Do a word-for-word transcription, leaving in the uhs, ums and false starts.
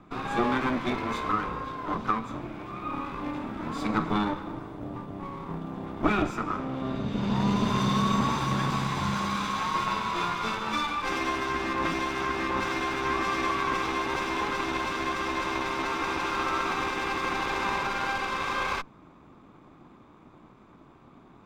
Filmmaker People's Friends or Council in Singapore will survive.